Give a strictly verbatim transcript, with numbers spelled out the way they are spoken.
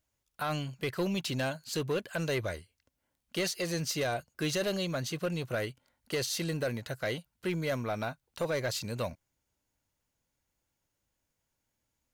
आं बेखौ मिथिना जोबोद आन्दायबाय। गेस एजेन्सिया गैजारोङै मानसिफोरनिफ्राय गेस सिलिन्डारनि थाखाय प्रिमियाम लाना थगायगासिनो दं।